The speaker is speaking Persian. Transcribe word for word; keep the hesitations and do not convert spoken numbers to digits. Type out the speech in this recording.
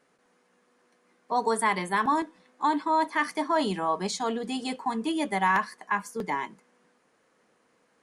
با گذر زمان آنها تخته‌هایی را به شالودهی کندهی درخت افزودند.